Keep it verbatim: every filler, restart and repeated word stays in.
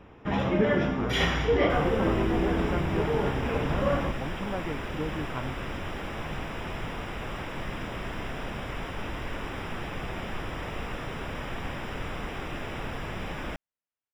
이백구십 불. 네. 엄청나게 길어질 가능성이.